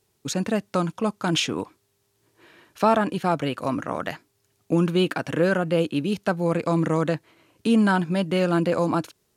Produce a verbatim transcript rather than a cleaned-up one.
tretton klockan sju. Faran i fabrikområde. Undvik att röra dig i Vihtavuori-område innan meddelande om att